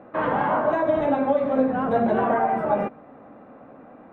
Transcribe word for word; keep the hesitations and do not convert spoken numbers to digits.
Wala ba yung alam mo, ikaw nag-parang